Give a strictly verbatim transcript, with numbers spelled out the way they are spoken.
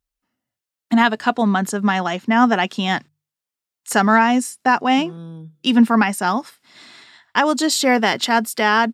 And I have a couple months of my life now that I can't summarize that way, mm. even for myself. I will just share that Chad's dad